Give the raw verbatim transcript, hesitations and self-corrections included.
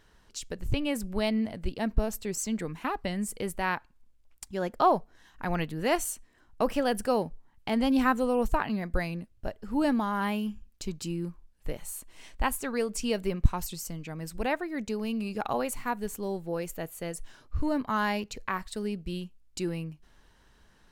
But the thing is, when the imposter syndrome happens, is that you're like, oh, I want to do this. Okay, let's go. And then you have the little thought in your brain, but who am I to do this? That's the reality of the imposter syndrome, is whatever you're doing, you always have this little voice that says, who am I to actually be doing